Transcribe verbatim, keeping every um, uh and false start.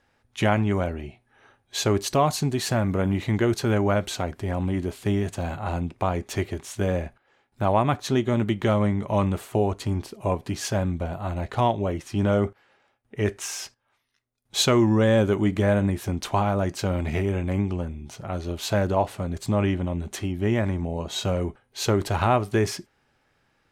January. So it starts in December, and you can go to their website, the Almeida Theatre, and buy tickets there. Now, I'm actually going to be going on the fourteenth of December, and I can't wait. You know, it's so rare that we get anything Twilight Zone here in England. As I've said often, it's not even on the T V anymore. So, so to have this